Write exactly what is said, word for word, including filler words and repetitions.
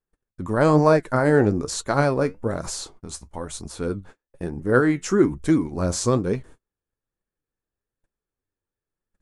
The ground like iron and the sky like brass, as the parson said, and very true, too, last Sunday.